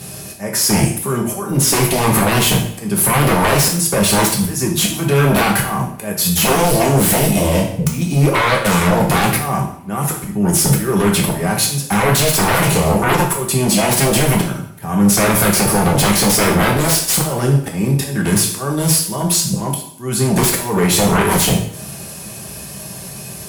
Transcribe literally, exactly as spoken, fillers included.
X C for important safety information and to find a licensed specialist, visit Juvederm dot com. That's J U V E D E R M dot com. Not for people with severe allergic reactions, allergies to ridicule, or the proteins used in Juvederm. Common side effects include injection site redness, swelling, pain, tenderness, firmness, lumps, bumps, bruising, discoloration, or itching.